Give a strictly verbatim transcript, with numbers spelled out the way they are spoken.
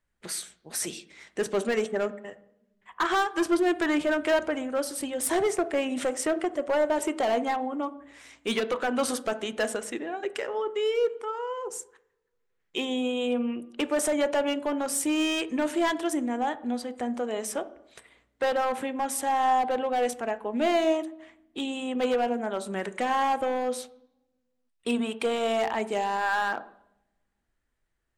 Pues, pues sí. Después me dijeron que... Ajá, después me pe- dijeron que era peligroso. Y yo, ¿sabes lo que infección que te puede dar si te araña uno? Y yo tocando sus patitas así de, ¡ay, qué bonitos! Y, y pues allá también conocí, no fui a antros ni nada, no soy tanto de eso, pero fuimos a ver lugares para comer y me llevaron a los mercados y vi que allá